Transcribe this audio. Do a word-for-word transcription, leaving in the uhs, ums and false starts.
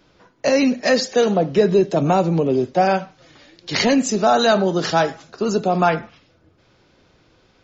אין אסתר מגדת עמה ומולדתה, כי כן ציווה עליה מרדכי. כתוב זה פעמיים.